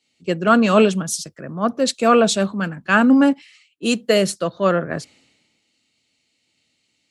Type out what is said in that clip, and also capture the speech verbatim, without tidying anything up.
Κεντρώνει όλες μας τις εκκρεμότητες και όλα όσα έχουμε να κάνουμε, είτε στο χώρο εργασίας,